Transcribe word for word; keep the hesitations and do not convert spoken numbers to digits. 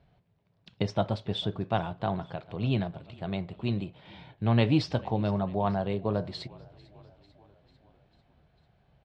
è stata spesso equiparata a una cartolina praticamente, quindi non è vista come una buona regola di sicurezza.